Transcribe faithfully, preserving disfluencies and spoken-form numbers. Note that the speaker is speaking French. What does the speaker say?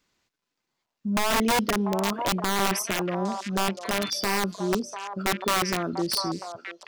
Mon lit de mort est dans le salon, mon corps sans vie reposant dessus.